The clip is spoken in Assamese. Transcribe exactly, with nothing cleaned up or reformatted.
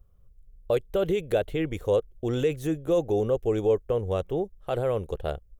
অত্যধিক গাঁঠিৰ বিষত উল্লেখযোগ্য গৌণ পৰিৱৰ্তন হোৱাটো সাধাৰণ কথা।